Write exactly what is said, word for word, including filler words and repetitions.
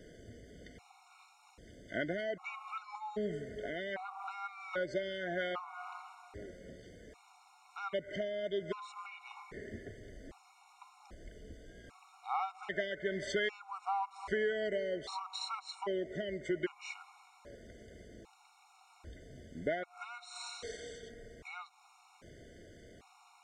and had I, as I have been a part of this meeting, I think I can say without fear of successful contradiction that